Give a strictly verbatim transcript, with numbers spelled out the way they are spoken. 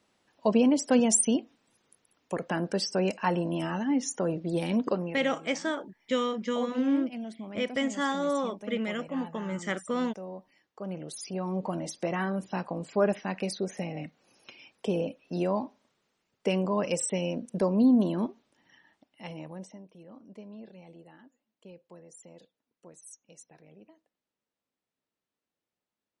O bien estoy así, por tanto estoy alineada, estoy bien con mi Pero realidad. eso yo, yo O bien en los he momentos en los que me pensado siento primero como empoderada, me comenzar con, siento con ilusión, con esperanza, con fuerza, ¿qué sucede? Que yo tengo ese dominio, en el buen sentido, de mi realidad, que puede ser pues esta realidad.